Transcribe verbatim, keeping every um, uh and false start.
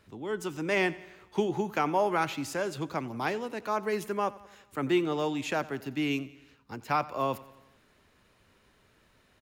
The words of the man who Hukamo, Rashi says, Hukam L'mayla, that God raised him up from being a lowly shepherd to being on top of